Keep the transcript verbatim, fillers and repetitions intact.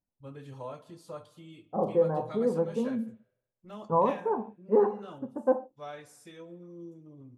Banda de rock, só que quem vai tocar vai ser o Alternativa, meu sim. chefe. Não, é. Nossa! Não. Vai ser um.